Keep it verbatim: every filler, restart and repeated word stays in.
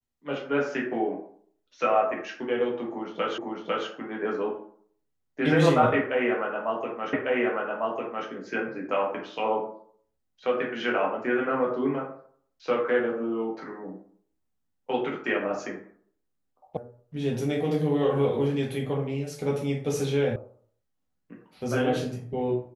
Mas parece tipo, sei lá, tipo, escolher outro curso, acho que custo, acho que escolherias outro. Tens a vontade, tipo, aí, mano, a malta que nós, aí, mano, a malta que nós conhecemos e tal, tipo, só, só tipo geral, mantias a mesma turma, só que era de outro, outro tema, assim. Imagina, tendo em conta que eu agora, hoje em dia estou em economia, se calhar tinha ido para C G E. Fazia mais sentido.